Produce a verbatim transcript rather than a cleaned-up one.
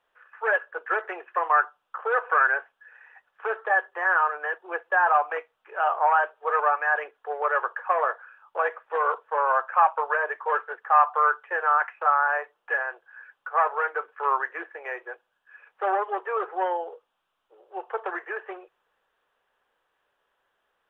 frit the drippings from our clear furnace, frit that down, and then with that I'll make uh, I'll add whatever I'm adding for whatever color. Like for for our copper red, of course, there's copper, tin oxide, and carborundum for a reducing agent. So what we'll do is we'll we'll put the reducing